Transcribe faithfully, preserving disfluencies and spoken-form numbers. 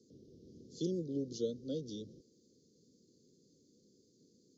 фильм глубже найди